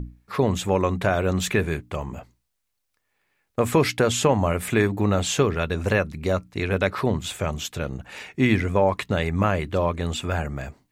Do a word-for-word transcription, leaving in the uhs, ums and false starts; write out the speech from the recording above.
Aktionsvolontären skrev ut dem. De första sommarflugorna surrade vredgat i redaktionsfönstren, yrvakna i majdagens värme.